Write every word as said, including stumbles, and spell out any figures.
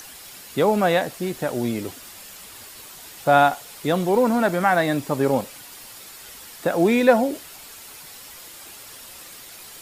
يوم يأتي تأويله. فينظرون هنا بمعنى ينتظرون تأويله،